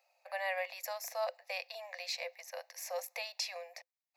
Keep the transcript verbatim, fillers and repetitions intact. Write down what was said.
I'm gonna release also the English episode, so stay tuned.